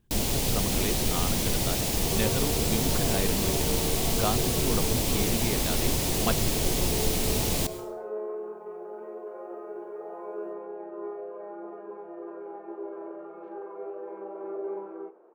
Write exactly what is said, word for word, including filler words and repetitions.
അക്രമങ്ങളെ നാണം കെടുത്താൻ നെഹ്റു വിമുഖനായിരുന്നു. ഗാന്ധിജിയോടൊപ്പം ചേരുകയല്ലാതെ മറ്റു